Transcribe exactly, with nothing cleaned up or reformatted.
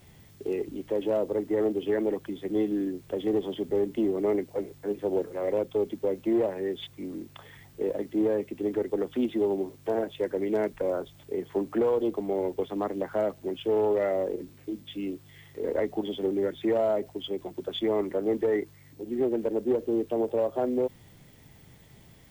eh, y está ya prácticamente llegando a los quince mil talleres sociopreventivos, ¿no? En el cual, bueno, la verdad, todo tipo de actividades, eh, actividades que tienen que ver con lo físico, como gimnasia, caminatas, eh, folclore, como cosas más relajadas como el yoga, el pichi, eh, hay cursos en la universidad, hay cursos de computación, realmente hay muchísimas alternativas que hoy estamos trabajando.